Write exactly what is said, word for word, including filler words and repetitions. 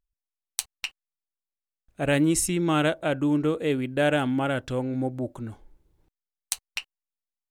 Ranyisi mar adundo e wi daram maratong' mobukno.